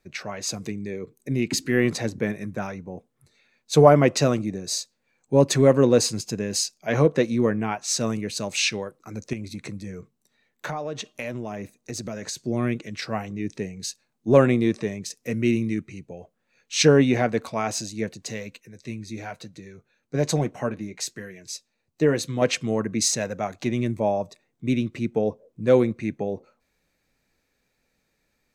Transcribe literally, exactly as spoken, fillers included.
to try something new, and the experience has been invaluable. So why am I telling you this? Well, to whoever listens to this, I hope that you are not selling yourself short on the things you can do. College and life is about exploring and trying new things, learning new things, and meeting new people. Sure, you have the classes you have to take and the things you have to do, but that's only part of the experience. There is much more to be said about getting involved, meeting people, knowing people,